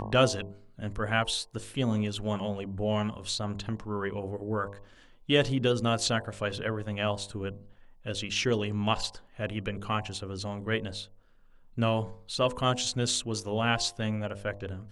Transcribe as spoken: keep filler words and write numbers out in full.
does it, and perhaps the feeling is one only born of some temporary overwork, yet he does not sacrifice everything else to it, as he surely must had he been conscious of his own greatness. No, self-consciousness was the last thing that affected him.